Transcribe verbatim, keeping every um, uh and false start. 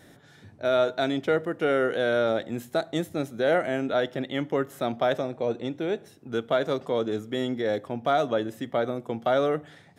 uh, an interpreter uh, insta instance there, and I can import some Python code into it. The Python code is being uh, compiled by the CPython compiler,